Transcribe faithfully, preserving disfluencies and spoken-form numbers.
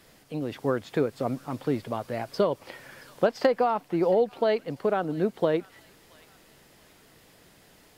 English words to it, so I'm, I'm pleased about that. So let's take off the old plate and put on the new plate.